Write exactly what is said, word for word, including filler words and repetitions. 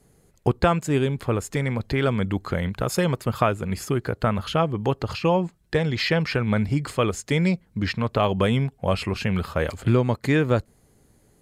אותם צעירים פלסטינים אטילה מדוכאים, תעשה עם עצמך איזה ניסוי קטן עכשיו, ובוא תחשוב, תן לי שם של מנהיג פלסטיני בשנות ה-ארבעים או ה-שלושים לחייו. לא מכיר, ואת...